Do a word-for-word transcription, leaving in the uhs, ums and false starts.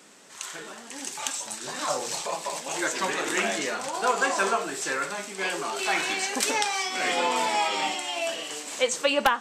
Ooh, that's loud. You got chocolate for India. No, that's a lovely, Sarah. Thank you very much. Thank you. It's for your bath.